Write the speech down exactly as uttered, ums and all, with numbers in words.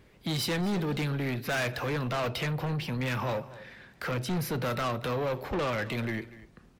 一些密度定律在投影到天空平面后，可近似得到德沃库勒尔定律。